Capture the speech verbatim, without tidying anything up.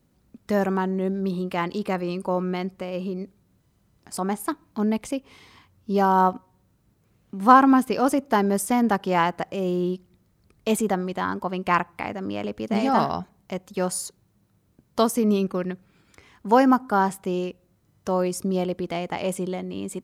törmännyt mihinkään ikäviin kommentteihin somessa onneksi. Ja varmasti osittain myös sen takia, että ei esitä mitään kovin kärkkäitä mielipiteitä. Joo. Että jos tosi niin kuin voimakkaasti tois mielipiteitä esille, niin sit